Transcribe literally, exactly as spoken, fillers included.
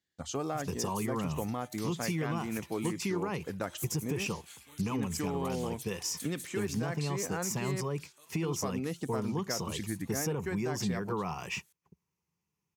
Σε όλα και τουλάχιστον στο μάτι όσα κάνει είναι πολύ πιο εντάξει το παιχνίδι. Είναι πιο, είναι πιο εντάξει αν και τέλος πάντων έχει και τα αρνητικά του συγκριτικά, είναι πιο εντάξει από